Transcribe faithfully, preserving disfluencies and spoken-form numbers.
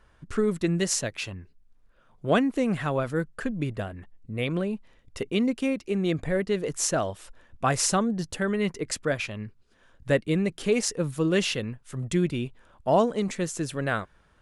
proved in this section. One thing, however, could be done, namely, to indicate in the imperative itself, by some determinate expression, that in the case of volition from duty, all interest is renounced.